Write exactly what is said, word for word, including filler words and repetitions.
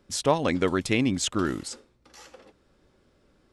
Installing the retaining screws.